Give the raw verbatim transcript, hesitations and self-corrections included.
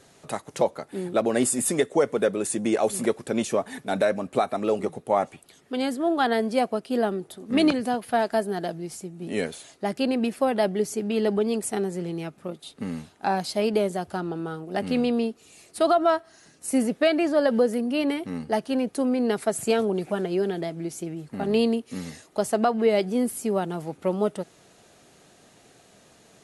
nataka kutoka. Mm. Labda unahisi isingekuwepo W C B au singekutanishwa na Diamond Platinum, leo ungekuwa wapi? Mwenyezi Mungu ana njia kwa kila mtu. Mm. Mimi nilitaka kufanya kazi na W C B. Yes. Lakini before W C B lebo nyingi sana zilini approach. Mm. Uh, Shahidi aweza kama mamangu. Lakini mm. mimi so kama sizipendi hizo lebo zingine, mm. lakini tu mimi nafasi yangu nilikuwa naiona W C B. Kwa nini? Mm. Kwa sababu ya jinsi wanavyopromote